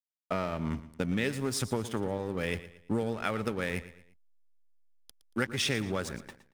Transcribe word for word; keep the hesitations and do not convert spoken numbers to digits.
Um, the Miz was supposed to roll away, roll out of the way. Ricochet wasn't.